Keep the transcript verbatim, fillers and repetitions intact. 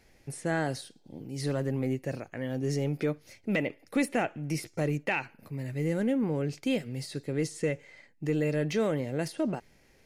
su un'isola del Mediterraneo, ad esempio. Ebbene, questa disparità, come la vedevano in molti, ammesso che avesse delle ragioni alla sua base,